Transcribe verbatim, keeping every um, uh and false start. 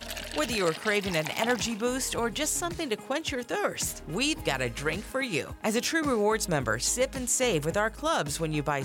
Whether you are craving an energy boost or just something to quench your thirst, we've got a drink for you. As a True Rewards member, sip and save with our clubs when you buy